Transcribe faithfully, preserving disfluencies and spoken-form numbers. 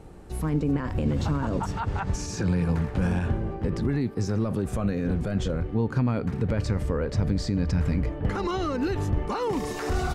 finding that inner child. Silly old bear. It really is a lovely, funny adventure. We'll come out the better for it, having seen it, I think. Come on, let's bounce!